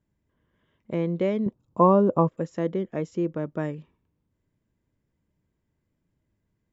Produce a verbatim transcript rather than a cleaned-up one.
And then all of a sudden I say bye bye.